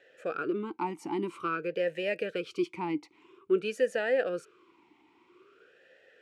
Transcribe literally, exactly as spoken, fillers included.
vor allem als eine Frage der Wehrgerechtigkeit, und diese sei aus